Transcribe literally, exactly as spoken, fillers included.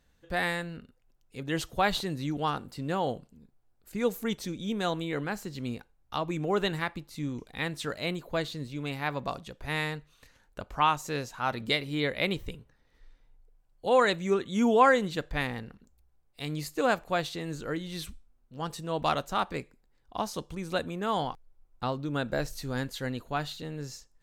Japan. If there's questions you want to know, feel free to email me or message me. I'll be more than happy to answer any questions you may have about Japan, the process, how to get here, anything. Or if you you are in Japan and you still have questions or you just want to know about a topic, also please let me know. I'll do my best to answer any questions.